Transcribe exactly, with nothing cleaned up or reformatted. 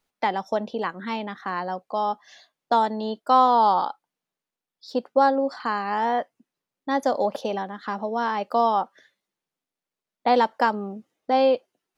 แต่ละคนทีหลังให้นะคะ แล้วก็ตอนนี้ก็คิดว่าลูกค้าน่าจะโอเคแล้วนะคะ เพราะว่าอายก็ได้รับกรรม ได้